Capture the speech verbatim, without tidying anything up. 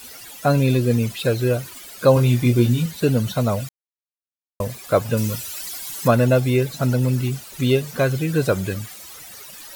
आंनि लोगोनि फिसाजोआ गावनि बिबैनि जोनोम सानाव गाबदोंमोन मानोना बियो सानदोंमोन दि बियो गाज्रि रोजाबदों।